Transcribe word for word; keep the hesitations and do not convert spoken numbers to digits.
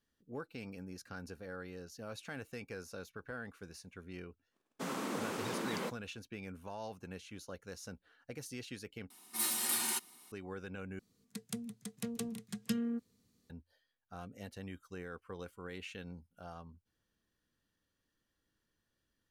working in these kinds of areas. You know, I was trying to think as I was preparing for this interview about the history of clinicians being involved in issues like this. And I guess the issues that came were the no nuclear and um, anti-nuclear proliferation um,